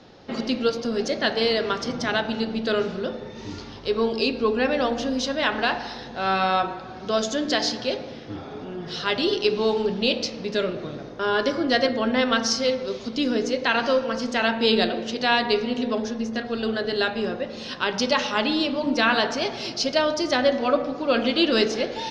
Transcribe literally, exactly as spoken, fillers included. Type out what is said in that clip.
ক্ষতিগ্রস্ত হয়েছে তাদের মাছের চারা বিতরণ হলো এবং এই প্রোগ্রামের অংশ হিসাবে আমরা দশজন চাষিকে হাড়ি এবং নেট বিতরণ করলাম। দেখুন, যাদের বন্যায় মাছের ক্ষতি হয়েছে তারা তো মাছের চারা পেয়ে গেল, সেটা ডেফিনেটলি বংশ বিস্তার করলে ওনাদের লাভই হবে। আর যেটা হাড়ি এবং জাল আছে সেটা হচ্ছে যাদের বড় পুকুর অলরেডি রয়েছে